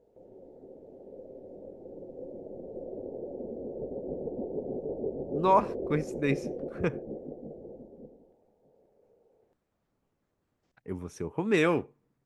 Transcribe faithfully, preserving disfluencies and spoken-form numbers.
Nó, coincidência. Eu vou ser o Romeu.